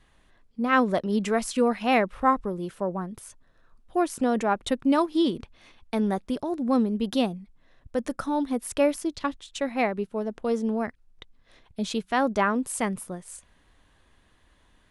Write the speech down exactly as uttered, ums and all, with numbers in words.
Now let me dress your hair properly for once." Poor Snowdrop took no heed, and let the old woman begin. But the comb had scarcely touched her hair before the poison worked, and she fell down senseless.